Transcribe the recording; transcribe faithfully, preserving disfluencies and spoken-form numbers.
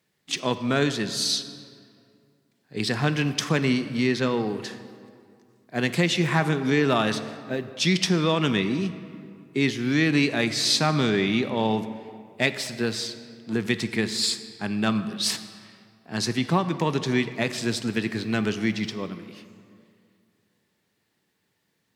of Moses. He's one hundred twenty years old. And in case you haven't realized, uh, Deuteronomy is really a summary of Exodus, Leviticus, and Numbers. And so if you can't be bothered to read Exodus, Leviticus, and Numbers, read Deuteronomy.